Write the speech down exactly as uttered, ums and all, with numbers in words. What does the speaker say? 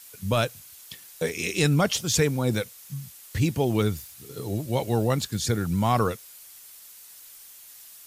But in much the same way that people with what were once considered moderate